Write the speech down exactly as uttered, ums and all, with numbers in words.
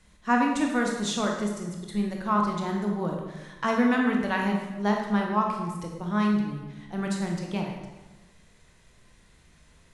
Having traversed the short distance between the cottage and the wood, I remembered that I had left my walking stick behind me and returned to get it.